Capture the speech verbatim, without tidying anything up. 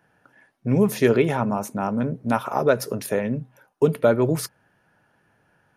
Nur für Reha-Maßnahmen nach Arbeitsunfällen und bei Berufs